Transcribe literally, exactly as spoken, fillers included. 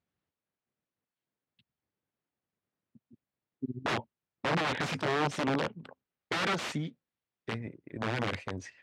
No, no, casi todo un celular, no. Pero sí, eh, en una emergencia.